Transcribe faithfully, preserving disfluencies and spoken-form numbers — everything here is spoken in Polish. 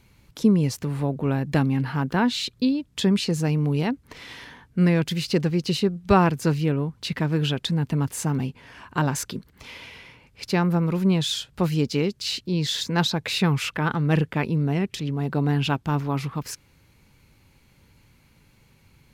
Kim jest w ogóle Damian Hadaś i czym się zajmuje? No i oczywiście dowiecie się bardzo wielu ciekawych rzeczy na temat samej Alaski. Chciałam wam również powiedzieć, iż nasza książka Ameryka i my, czyli mojego męża Pawła Żuchowskiego,